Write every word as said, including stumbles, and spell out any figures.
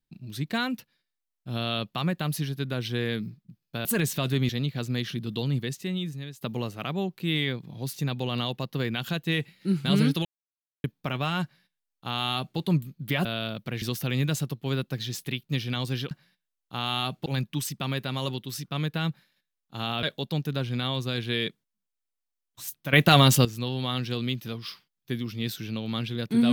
muzikant. Uh, pamätám si, že teda, že cere svadby ženicha sme išli do Dolných Vesteníc, nevesta bola z Hrabovky, hostina bola na Opatovej na chate. Mm-hmm. Naozaj, že to bola prvá. A potom viac uh, preži zostali. Nedá sa to povedať tak, že striktne, že naozaj, že a len tu si pamätám, alebo tu si pamätám. A o tom teda, že naozaj, že stretávam sa s novomanželmi, teda už, tedy už nie sú, že novomanželia, teda